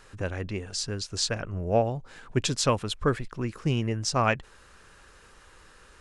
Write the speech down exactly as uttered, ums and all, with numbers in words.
That idea, says the satin wall, which itself is perfectly clean inside.